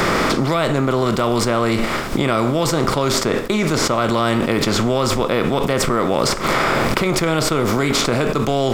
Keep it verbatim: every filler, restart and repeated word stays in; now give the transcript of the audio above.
right in the middle of the doubles alley, you know, wasn't close to either sideline. It just was what, it, what that's where it was. King Turner sort of reached to hit the ball,